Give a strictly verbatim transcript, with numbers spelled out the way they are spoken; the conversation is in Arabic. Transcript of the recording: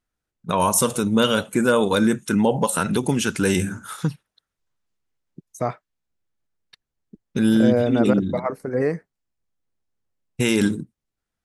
لو عصرت دماغك كده وقلبت المطبخ عندكم مش هتلاقيها. صح. آه نبات الهيل. بحرف الايه؟ هيل.